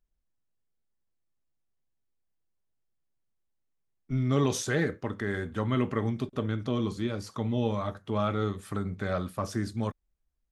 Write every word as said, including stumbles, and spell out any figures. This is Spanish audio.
No lo sé, porque yo me lo pregunto también todos los días, cómo actuar frente al fascismo